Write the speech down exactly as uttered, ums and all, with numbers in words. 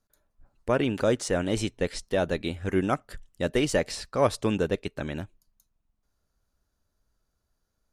Parim kaitse on esiteks teadagi rünnak ja teiseks kaastunde tekitamine.